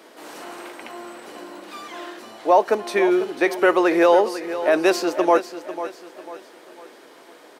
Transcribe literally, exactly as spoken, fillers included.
Welcome to Dick's Beverly Hills, and this is the more.